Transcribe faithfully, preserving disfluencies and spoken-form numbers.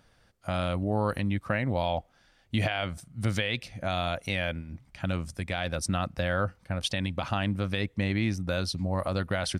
uh, war in Ukraine, while you have Vivek uh, and kind of the guy that's not there, kind of standing behind Vivek, maybe. There's more other grassroots